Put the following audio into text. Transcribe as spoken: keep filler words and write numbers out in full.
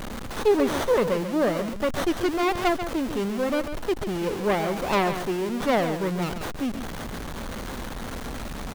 She was sure they would, but she could not help thinking what a pity it was Elsie and Joe were not speaking.